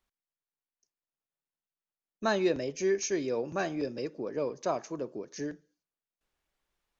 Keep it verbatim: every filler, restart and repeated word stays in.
蔓越莓汁是由蔓越莓果肉榨出的果汁。